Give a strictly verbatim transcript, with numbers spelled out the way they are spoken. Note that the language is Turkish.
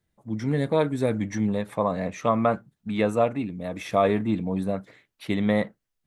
Bu cümle ne kadar güzel bir cümle falan. Yani şu an ben bir yazar değilim veya bir şair değilim. O yüzden kelime